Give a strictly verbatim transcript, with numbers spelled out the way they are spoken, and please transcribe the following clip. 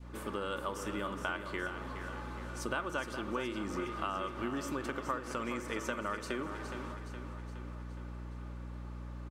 for the L C D on the back here. So that was actually way easy. Uh, we recently took apart Sony's A seven R two.